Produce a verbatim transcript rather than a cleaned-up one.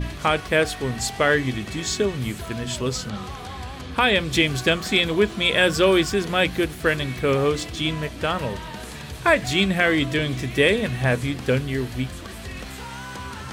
Podcast will inspire you to do so when you finish listening. Hi, I'm James Dempsey, and with me, as always, is my good friend and co-host, Gene McDonald. Hi, Gene. How are you doing today, and have you done your week